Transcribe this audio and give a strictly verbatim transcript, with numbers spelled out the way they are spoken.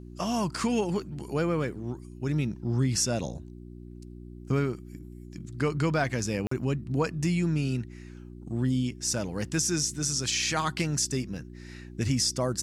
Oh, cool. Wait, wait, wait. What do you mean resettle? Wait, wait, go go back, Isaiah. What what what do you mean resettle? Right. This is this is a shocking statement that he starts